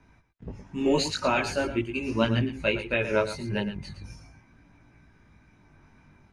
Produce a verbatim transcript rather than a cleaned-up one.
Most cards are between one and five paragraphs in length.